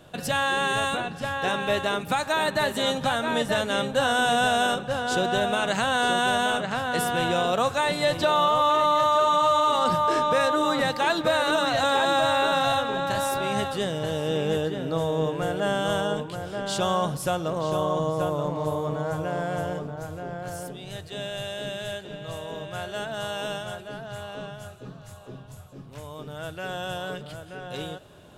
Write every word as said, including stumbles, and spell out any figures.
دم به دم فقط از این غم میزنم دم شده مرهم اسم یا رقیه جان به روی قلبم تسبیح جن و ملک شاه سلام علیک تسبیح جن و ملک سلام علیک